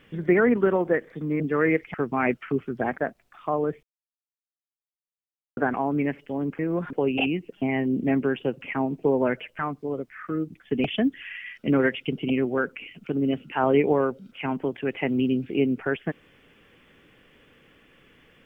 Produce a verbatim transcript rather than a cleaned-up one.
There's very little that the majority of can provide proof of access policy on all municipal employees and members of council or council that approved vaccination in order to continue to work for the municipality or council to attend meetings in person.